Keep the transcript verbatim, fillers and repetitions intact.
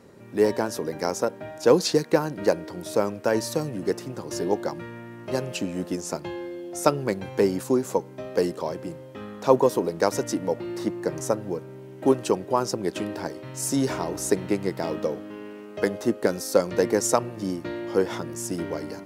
呢一間屬靈教室就好似一間人同上帝相遇嘅天堂小屋咁，因住遇見神，生命被恢復、被改變。透過屬靈教室節目貼近生活，觀眾關心嘅專題，思考聖經嘅教導，並貼近上帝嘅心意去行事為人。